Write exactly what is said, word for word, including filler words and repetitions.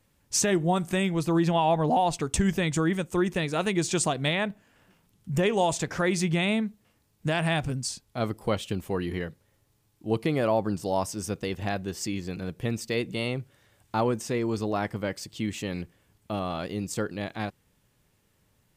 say one thing was the reason why Auburn lost, or two things, or even three things. I think it's just like, man, they lost a crazy game. That happens. I have a question for you here. Looking at Auburn's losses that they've had this season, in the Penn State game, I would say it was a lack of execution uh, in certain. A-